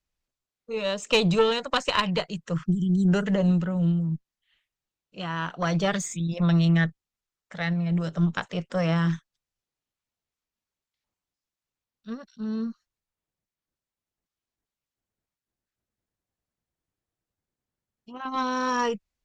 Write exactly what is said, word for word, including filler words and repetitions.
Ya, schedule-nya tuh pasti ada itu, Borobudur dan Bromo. Ya, wajar sih mengingat kerennya dua tempat itu ya. Mm-mm. Wah,